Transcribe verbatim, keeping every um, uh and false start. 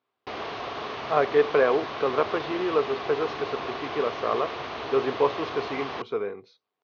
A aquest preu, caldrà afegir-hi les despeses que certifiqui la sala i els impostos que siguin procedents.